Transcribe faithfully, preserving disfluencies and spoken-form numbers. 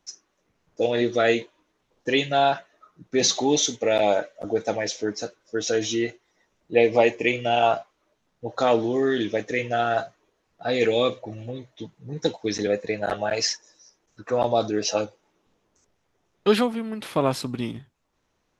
Então ele vai treinar o pescoço para aguentar mais força, força G, ele vai treinar no calor, ele vai treinar aeróbico, muito, muita coisa ele vai treinar mais do que um amador, sabe? Eu já ouvi muito falar sobre